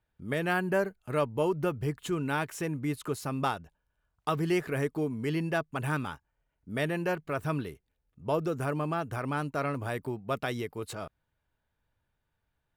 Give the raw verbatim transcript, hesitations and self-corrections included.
Menander र बौद्ध भिक्षु नागसेन बिचको संवाद अभिलेख रहेको मिलिन्डा पन्हामा मेनेन्डर प्रथमले बौद्ध धर्ममा धर्मान्तरण भएको बताइएको छ।